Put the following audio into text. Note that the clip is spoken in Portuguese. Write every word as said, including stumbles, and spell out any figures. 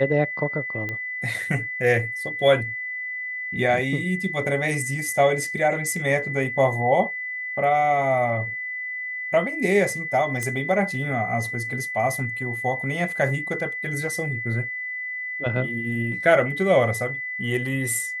É daí a Coca-Cola. É, só pode. E aí, tipo, através disso, tal, eles criaram esse método aí com a avó pra, pra vender, assim, tal, mas é bem baratinho a- as coisas que eles passam, porque o foco nem é ficar rico, até porque eles já são ricos, né? Aham. E, cara, muito da hora, sabe? E eles